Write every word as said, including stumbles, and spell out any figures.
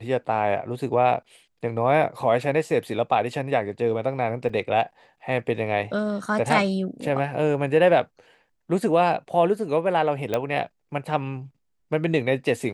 ที่จะตายอ่ะรู้สึกว่าอย่างน้อยอะขอให้ฉันได้เสพศิลปะที่ฉันอยากจะเจอมาตั้งนานตั้งแต่เด็กแล้วให้มันเป็นยังไงเออเข้าใจแต่ถ้าอยู่อะใช่ไหมเออมันจะได้แบบรู้สึกว่าพอรู้สึกว่าเวลาเราเห็นแล้วพวกเนี้ยมันทำมันเป็นหนึ่งในเจ็ดสิ่ง